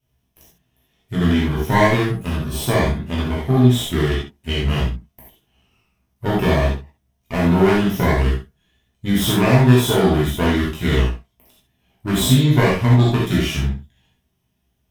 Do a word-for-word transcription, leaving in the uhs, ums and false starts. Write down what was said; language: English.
In the name of the Father, and of the Son, and of the Holy Spirit. Amen. O God, our Lord and Father, you surround us always by your care. Receive our humble petition,